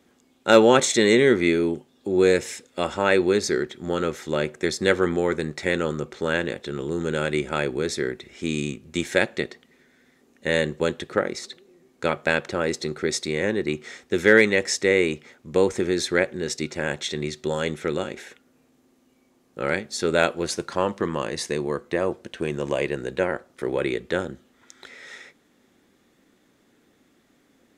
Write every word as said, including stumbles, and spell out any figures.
I watched an interview with a high wizard, one of like, there's never more than ten on the planet, an Illuminati high wizard. He defected and went to Christ, got baptized in Christianity. The very next day, both of his retinas detached and he's blind for life. All right, so that was the compromise they worked out between the light and the dark for what he had done.